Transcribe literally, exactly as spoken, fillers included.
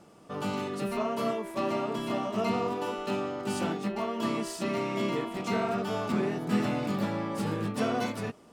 So follow, follow, follow the signs you only see if you travel with me to Doctor